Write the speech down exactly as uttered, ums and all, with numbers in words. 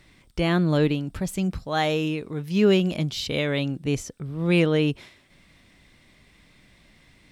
downloading, pressing play, reviewing and sharing this really